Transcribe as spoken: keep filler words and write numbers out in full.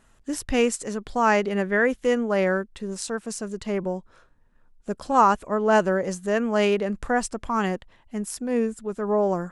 This paste is applied in a very thin layer to the surface of the table. The cloth or leather is then laid and pressed upon it and smoothed with a roller.